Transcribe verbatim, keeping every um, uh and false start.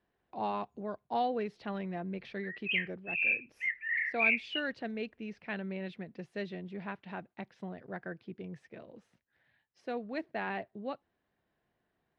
uh, we're always telling them, make sure you're keeping good records. So I'm sure to make these kind of management decisions, you have to have excellent record keeping skills. So with that, what